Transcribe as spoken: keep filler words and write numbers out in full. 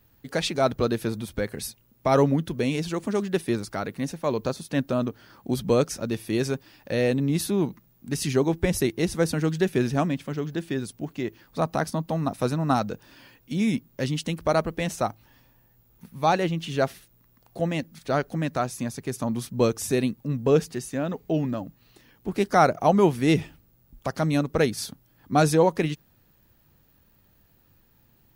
e castigado pela defesa dos Packers. Parou muito bem. Esse jogo foi um jogo de defesas, cara. Que nem você falou, tá sustentando os Bucks, a defesa. É, no início desse jogo eu pensei, esse vai ser um jogo de defesas. Realmente foi um jogo de defesas, porque os ataques não estão na- fazendo nada. E a gente tem que parar para pensar. Vale a gente já, coment- já comentar assim, essa questão dos Bucks serem um bust esse ano ou não? Porque, cara, ao meu ver, tá caminhando para isso. Mas eu acredito